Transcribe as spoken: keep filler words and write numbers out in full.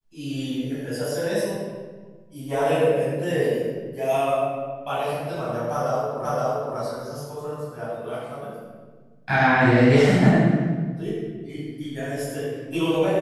Y empecé a hacer eso y ya de repente ya varias gente me había pagado por jalado por hacer esas cosas de arreglar, ¿sabes? Ah, ya, ya. Sí, y, y ya este, digo, no me,